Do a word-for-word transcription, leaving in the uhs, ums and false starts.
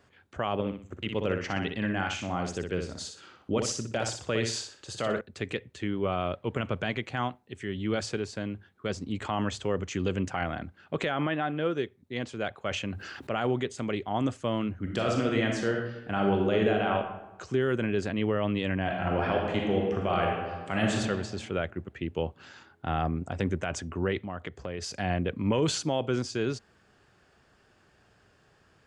problem for people that are trying to internationalize their business. What's the best place to start to get to uh, open up a bank account if you're a U S citizen who has an e-commerce store but you live in Thailand? Okay, I might not know the answer to that question, but I will get somebody on the phone who does know the answer, and I will lay that out clearer than it is anywhere on the internet, and I will help people provide financial services for that group of people. Um, I think that that's a great marketplace, and most small businesses